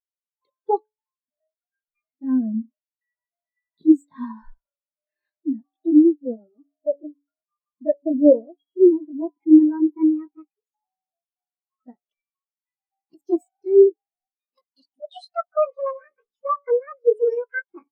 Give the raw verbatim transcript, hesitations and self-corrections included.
Fuck. Alan, he's uh, look, in the war, it was the, the war, you know, the war between the Lons and the Alpacas. Look, it's just, um, just, would you stop calling him an Alpaca? He's not a Lon, he's an Alpaca.